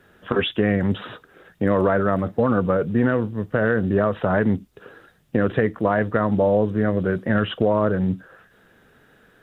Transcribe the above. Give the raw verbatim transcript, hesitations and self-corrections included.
first games, you know, right around the corner. But being able to prepare and be outside and, you know, take live ground balls, being able to inter-squad and